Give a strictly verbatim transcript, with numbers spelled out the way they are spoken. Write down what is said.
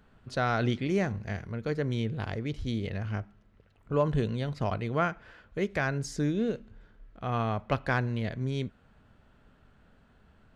จะหลีกเลี่ยงอ่ะมันก็จะมีหลายวิธีนะครับรวมถึงยังสอนอีกว่าเฮ้ยการซื้อเอ่อประกันเนี่ยมี